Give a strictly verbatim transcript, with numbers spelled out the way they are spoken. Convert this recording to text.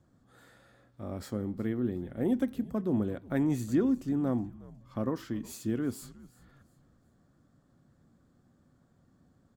о своем проявлении. Они таки подумали, а не сделать ли нам хороший сервис